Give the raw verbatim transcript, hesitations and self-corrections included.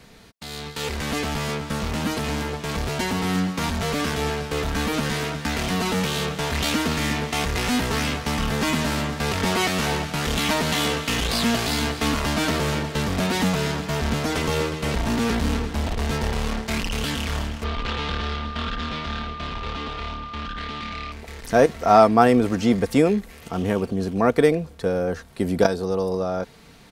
Hi, uh, my name is Rajiv Bethune. I'm here with Music Marketing to give you guys a little uh,